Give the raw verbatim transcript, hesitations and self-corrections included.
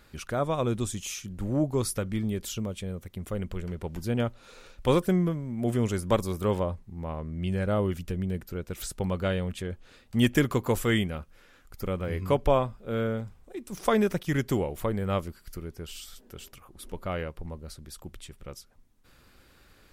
niż kawa, ale dosyć długo, stabilnie trzyma cię na takim fajnym poziomie pobudzenia. Poza tym mówią, że jest bardzo zdrowa, ma minerały, witaminy, które też wspomagają cię, nie tylko kofeina, która daje mhm. kopa. No i to fajny taki rytuał, fajny nawyk, który też, też trochę uspokaja, pomaga sobie skupić się w pracy.